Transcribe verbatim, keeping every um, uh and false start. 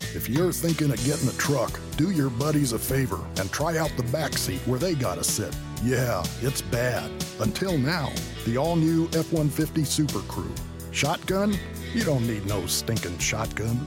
If you're thinking of getting a truck, do your buddies a favor and try out the back seat where they gotta sit. Yeah, it's bad. Until now, the all-new F one fifty Super Crew. Shotgun? You don't need no stinking shotgun.